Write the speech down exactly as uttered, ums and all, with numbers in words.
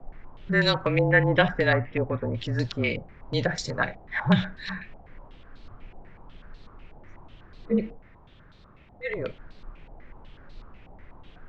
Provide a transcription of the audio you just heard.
で、なんかみんなに出してないっていうことに気づき、に出してない。出るよ。